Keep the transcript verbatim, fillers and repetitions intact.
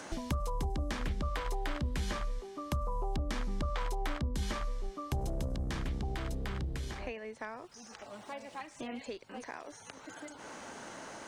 Haley's house and Peyton's house.